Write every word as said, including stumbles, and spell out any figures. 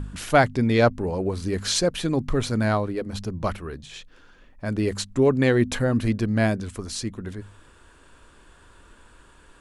fact in the uproar was the exceptional personality of Mister Butteridge and the extraordinary terms he demanded for the secret of it.